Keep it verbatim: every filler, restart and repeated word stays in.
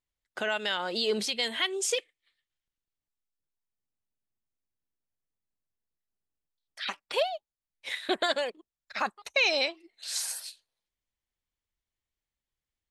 그러면 이 음식은 한식? 같아? 같아.